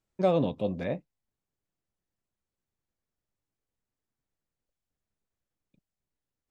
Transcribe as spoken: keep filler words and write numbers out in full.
생각은 어떤데?